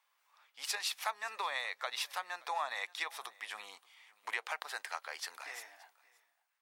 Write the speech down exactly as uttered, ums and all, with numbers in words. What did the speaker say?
이천십삼 년도에까지 십삼 년 동안에 기업소득 비중이 무려 팔 퍼센트 가까이 증가했습니다. 네.